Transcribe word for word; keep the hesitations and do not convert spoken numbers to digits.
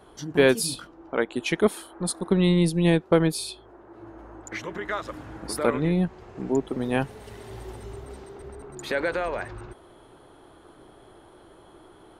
Пять ракетчиков, насколько мне не изменяет память. Жду приказов. Остальные будут у меня. Все готово.